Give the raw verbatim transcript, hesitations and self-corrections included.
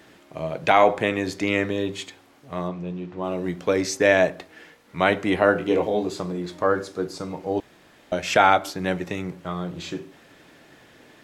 uh, dowel pin is damaged, um, then you'd want to replace that. Might be hard to get a hold of some of these parts, but some old uh, shops and everything, uh, you should